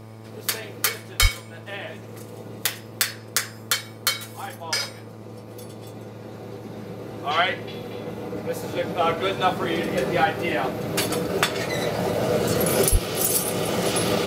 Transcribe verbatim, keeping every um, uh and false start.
the same distance from the edge. Eyeballing it. Alright? This is uh, good enough for you to get the idea.